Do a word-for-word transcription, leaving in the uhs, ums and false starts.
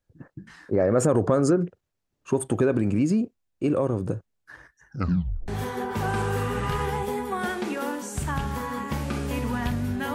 يعني مثلا روبانزل، شفته كده بالانجليزي، ايه القرف ده؟ I'm on your side when